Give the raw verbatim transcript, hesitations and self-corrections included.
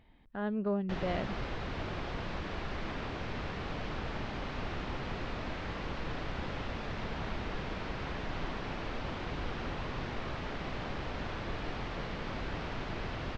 I'm going to bed.